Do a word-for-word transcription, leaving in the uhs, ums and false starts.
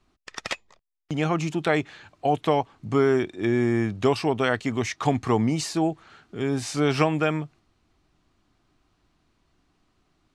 I nie chodzi tutaj o to, by doszło do jakiegoś kompromisu z rządem